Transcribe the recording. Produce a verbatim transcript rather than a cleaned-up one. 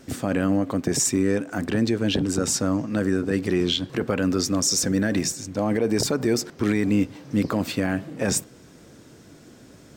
farão acontecer a grande evangelização na vida da igreja, preparando os nossos seminaristas. Então agradeço a Deus por Ele me confiar esta